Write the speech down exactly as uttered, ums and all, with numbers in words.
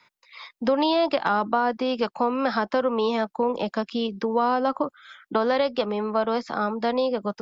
ދުނިޔޭގެ އާބާދީގެ ކޮންމެ ހަތަރު މީހަކުން އެކަކީ ދުވާލަކު ޑޮލަރެއްގެ މިންވަރުވެސް އާމުދަނީގެ ގޮތުން